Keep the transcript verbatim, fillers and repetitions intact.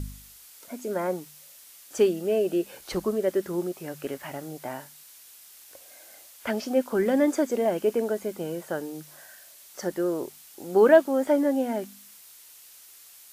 하지만 제 이메일이 조금이라도 도움이 되었기를 바랍니다. 당신의 곤란한 처지를 알게 된 것에 대해선 저도 뭐라고 설명해야 할지